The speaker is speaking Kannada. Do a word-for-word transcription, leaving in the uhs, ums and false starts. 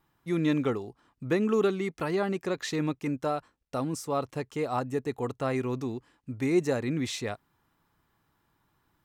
ಯೂನಿಯನ್ಗಳು ಬೆಂಗ್ಳೂರಲ್ಲಿ ಪ್ರಯಾಣಿಕ್ರ ಕ್ಷೇಮಕ್ಕಿಂತ ತಮ್ ಸ್ವಾರ್ಥಕ್ಕೇ ಆದ್ಯತೆ ಕೊಡ್ತಾ ಇರೋದು ಬೇಜಾರಿನ್ ವಿಷ್ಯ.